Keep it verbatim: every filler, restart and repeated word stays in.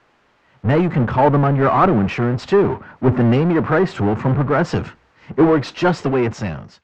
Now you can call them on your auto insurance too, with the Name Your Price tool from Progressive. It works just the way it sounds.